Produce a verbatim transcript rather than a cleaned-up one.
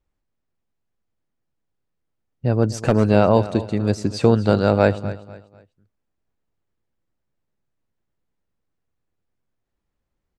Ja, aber das kann man ja auch durch die Investitionen dann erreichen.